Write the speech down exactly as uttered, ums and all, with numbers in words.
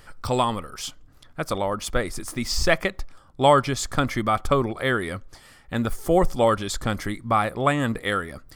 kilometers. That's a large space. It's the second largest country by total area and the fourth largest country by land area.